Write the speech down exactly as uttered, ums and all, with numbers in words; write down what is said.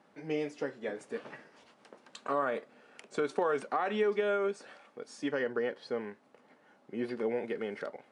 main strike against it. Alright, so as far as audio goes, let's see if I can bring up some music that won't get me in trouble.